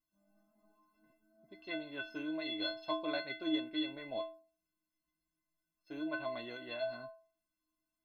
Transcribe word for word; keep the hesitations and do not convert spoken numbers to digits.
พี่เคนยังจะซื้อมาอีกอะช็อกโกแลตในตู้เย็นก็ยังไม่หมดซื้อมาทำมาเยอะแยะฮะ